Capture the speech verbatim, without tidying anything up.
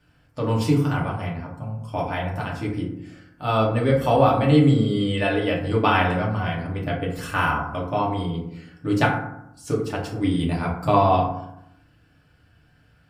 ตกลงชื่อเขาอ่านว่าไงนะครับต้องขออภัยนะถ้าอ่านชื่อผิดในเว็บเขาอ่ะไม่ได้มีรายละเอียดนโยบายอะไรมากมายนะครับมีแต่เป็นข่าวแล้วก็มีรู้จักสุชัชวีนะครับก็